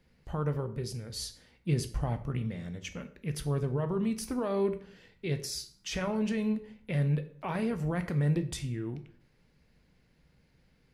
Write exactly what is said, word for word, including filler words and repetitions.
part of our business is property management. It's where the rubber meets the road. It's challenging, and I have recommended to you